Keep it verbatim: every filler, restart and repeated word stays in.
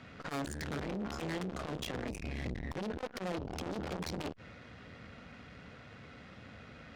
across time and cultures. We will dive deep into the